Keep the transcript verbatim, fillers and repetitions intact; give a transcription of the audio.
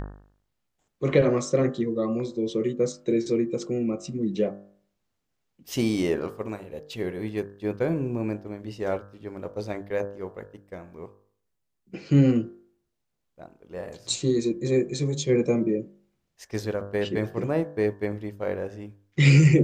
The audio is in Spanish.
Porque era más tranqui, jugábamos dos horitas, tres horitas como máximo y ya. Sí, el Fortnite era chévere. Y yo, yo también en un momento me envicié harto. Yo me la pasaba en creativo practicando, Hmm, dándole a eso. sí, ese, ese, ese fue chévere también. Es que eso era PvP ¿Qué en otro? Fortnite, PvP en Free Fire así.